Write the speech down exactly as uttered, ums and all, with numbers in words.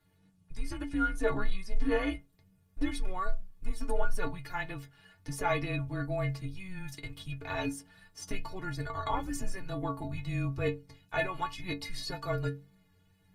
these are the feelings that we're using today. There's more. These are the ones that we kind of decided we're going to use and keep as stakeholders in our offices in the work what we do, but I don't want you to get too stuck on like